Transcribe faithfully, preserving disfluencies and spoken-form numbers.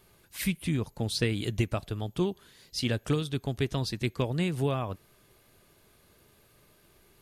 futurs conseils départementaux si la clause de compétence est écornée, voire